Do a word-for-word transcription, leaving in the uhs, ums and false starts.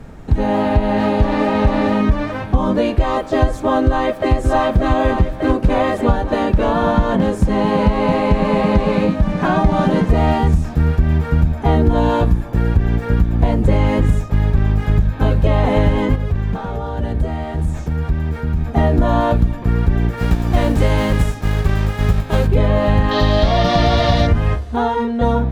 Then only got just one life, this I've learned. Who cares what they're gonna say? I wanna dance and love and dance again. I wanna dance and love and dance again. I'm no